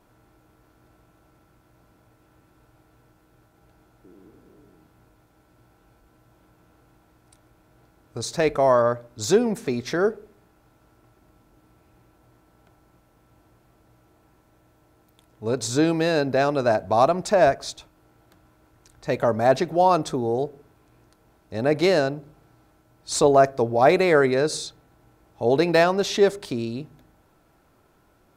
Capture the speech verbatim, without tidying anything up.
Let's take our zoom feature Let's zoom in down to that bottom text, take our magic wand tool, and again, select the white areas, holding down the shift key,